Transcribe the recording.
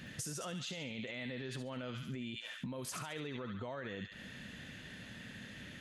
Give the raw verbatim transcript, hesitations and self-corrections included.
This is Unchained, and it is one of the most highly regarded